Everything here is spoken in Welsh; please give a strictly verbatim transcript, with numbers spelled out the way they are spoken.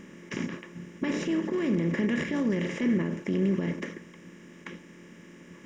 Mae lliw gwyn yn cynrychioli'r themâu diniwed.